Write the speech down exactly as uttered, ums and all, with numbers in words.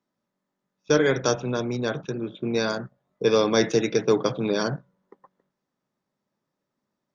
Zer gertatzen da min hartzen duzunean edo emaitzarik ez daukazunean?